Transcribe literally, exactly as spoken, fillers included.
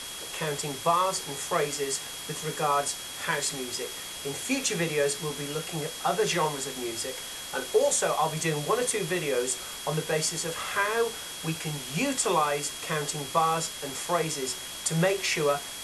counting bars and phrases with regards house music. In future videos we'll be looking at other genres of music, and also I'll be doing one or two videos on the basis of how we can utilise counting bars and phrases to make sure